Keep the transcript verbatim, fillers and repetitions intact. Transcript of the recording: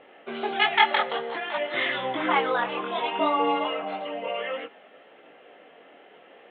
I love you, Clinical.